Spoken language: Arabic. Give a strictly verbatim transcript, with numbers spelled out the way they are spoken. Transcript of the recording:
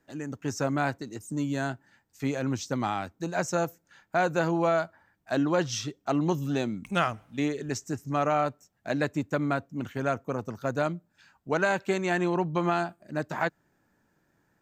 الانقسامات الإثنية في المجتمعات. للأسف هذا هو الوجه المظلم نعم. للاستثمارات التي تمت من خلال كرة القدم، ولكن يعني ربما نتحدث